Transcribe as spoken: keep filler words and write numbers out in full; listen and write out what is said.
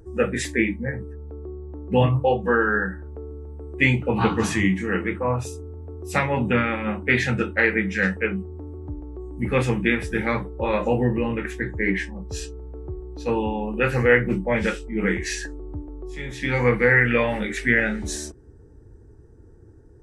that is pavement. Don't overthink of the procedure, because some of the patients that I rejected, because of this, they have uh, overblown expectations. So that's a very good point that you raised. Since you have a very long experience